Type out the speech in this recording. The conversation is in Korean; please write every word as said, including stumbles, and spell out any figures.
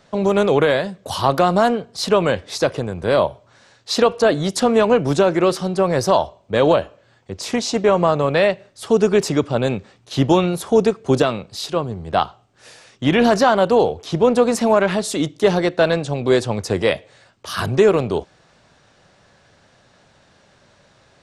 정부는 올해 과감한 실험을 시작했는데요. 실업자 이천 명을 무작위로 선정해서 매월 칠십여만 원의 소득을 지급하는 기본소득 보장 실험입니다. 일을 하지 않아도 기본적인 생활을 할 수 있게 하겠다는 정부의 정책에 반대 여론도